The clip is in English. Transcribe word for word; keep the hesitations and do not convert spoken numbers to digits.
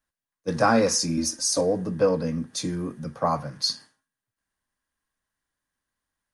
The diocese sold the building to the province.